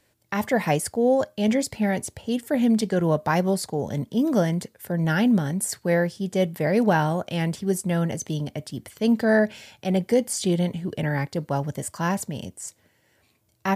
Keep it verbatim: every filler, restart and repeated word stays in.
After high school, Andrew's parents paid for him to go to a Bible school in England for nine months where he did very well, and he was known as being a deep thinker and a good student who interacted well with his classmates.